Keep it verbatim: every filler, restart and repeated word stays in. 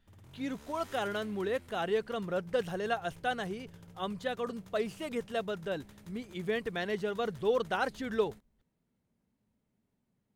किरकोळ कारणांमुळे कार्यक्रम रद्द झालेला असतानाही आमच्याकडून पैसे घेतल्याबद्दल मी इव्हेंट मॅनेजरवर जोरदार चिडलो.